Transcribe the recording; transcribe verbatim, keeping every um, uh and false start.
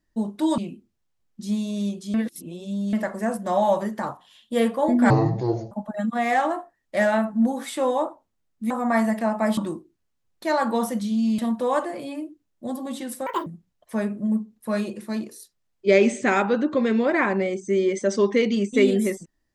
tudo de, de inventar coisas novas e tal. E aí, com o cara Uhum. acompanhando ela, ela murchou, viu mais aquela parte do que ela gosta de chão toda e um dos motivos foi, foi, mu- foi, foi isso. E aí, sábado, comemorar, né? Esse, essa solteirice aí no Isso.